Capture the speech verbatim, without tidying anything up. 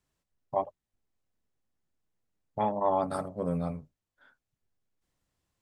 ああー、なるほど、なるほど。